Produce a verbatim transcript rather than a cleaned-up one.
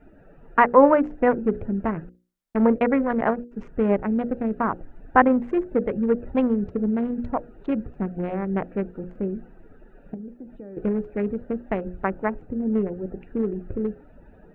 I always felt you'd come back, and when everyone else despaired, I never gave up, but insisted that you were clinging to the main-top jib somewhere in that dreadful sea. And Missus Joe illustrated her faith by grasping O'Neill with a truly pity